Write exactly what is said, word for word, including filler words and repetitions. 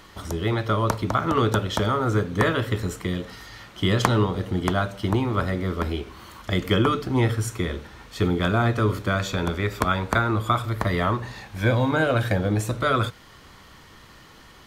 מחזירים את האות, קיבלנו את הרישיון הזה דרך יחזקאל, כי יש לנו את מגילת קינים והגה והי. ההתגלות מיחזקאל, שמגלה את העובדה שהנביא אפרים כאן נוכח וקיים, ואומר לכם ומספר לכם